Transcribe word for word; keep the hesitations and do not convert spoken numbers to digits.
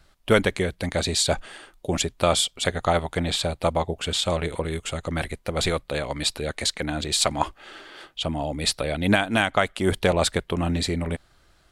työntekijöiden käsissä, kun sitten taas sekä Kaivokenissä että Abakuksessa oli, oli yksi aika merkittävä sijoittaja-omistaja, keskenään siis sama, sama omistaja. Niin nämä, nämä kaikki yhteenlaskettuna, niin siinä oli